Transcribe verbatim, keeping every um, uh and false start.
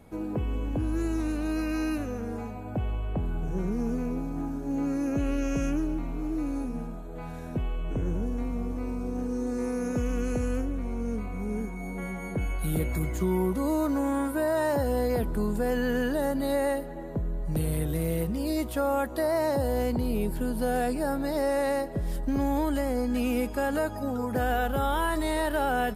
ఎటు చూడు నువ్వే ఎటు వెళ్ళనే నేలే నీ చోటే నీ హృదయమే నువ్వులే నీ కల కూడా రానే రా